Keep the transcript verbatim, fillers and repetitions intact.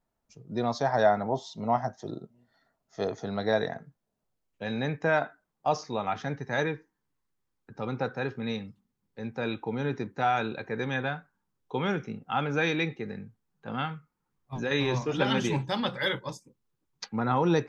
دي نصيحة يعني، بص من واحد في في المجال يعني، لان انت اصلا عشان تتعرف، طب انت هتتعرف منين؟ انت الكوميونتي بتاع الاكاديمية ده كوميونتي عامل زي لينكدين، تمام؟ زي السوشيال ميديا. لا مش مهتم اتعرف اصلا. ما انا هقول لك